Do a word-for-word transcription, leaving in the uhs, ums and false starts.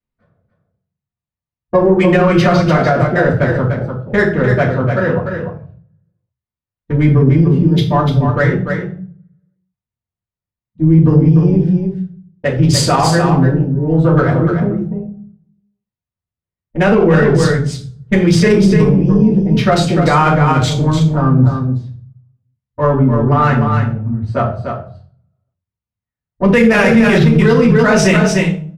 But we know and trust God God's character affects our character affects our prayer life. Do we believe He responds when we pray? Do we believe that He's sovereign and He rules over everything? In other words, can we say believe and trust in God when the storm comes, or are we relying on ourselves? One thing that I think is really present